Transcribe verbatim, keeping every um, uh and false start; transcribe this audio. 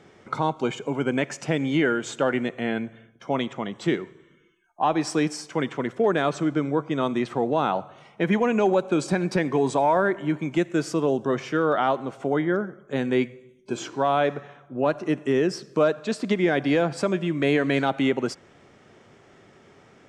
accomplished over the next ten years starting in twenty twenty-two. Obviously, it's twenty twenty-four now, so we've been working on these for a while. If you want to know what those ten and ten goals are, you can get this little brochure out in the foyer, and they describe what it is. But just to give you an idea, some of you may or may not be able to